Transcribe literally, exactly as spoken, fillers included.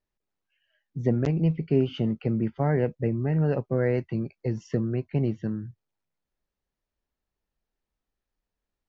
The magnification can be varied by manually operating a zoom mechanism.